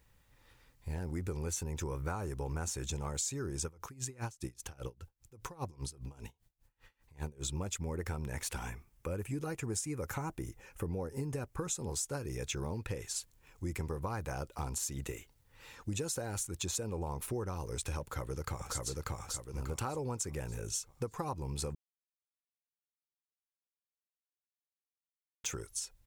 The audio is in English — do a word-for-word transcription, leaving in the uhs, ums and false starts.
And we've been listening to a valuable message in our series of Ecclesiastes titled, The Problems of Money. And there's much more to come next time. But if you'd like to receive a copy for more in-depth personal study at your own pace, we can provide that on C D. We just ask that you send along four dollars to help cover the cost. Cover the cost. Cover the cost. The title once again is The Problems of Truths.